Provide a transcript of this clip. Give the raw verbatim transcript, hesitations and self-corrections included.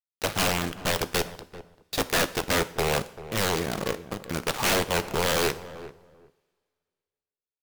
behind quite a bit to get the airport area, or kind of the high airport